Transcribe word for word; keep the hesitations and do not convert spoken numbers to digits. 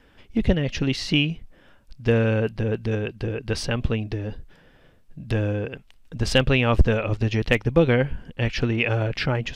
you can actually see the the the the, the sampling the the the sampling of the of the JTAG debugger actually uh, trying to